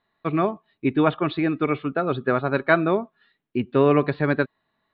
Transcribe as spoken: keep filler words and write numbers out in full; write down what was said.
¿no? Y tú vas consiguiendo tus resultados y te vas acercando y todo lo que sea meter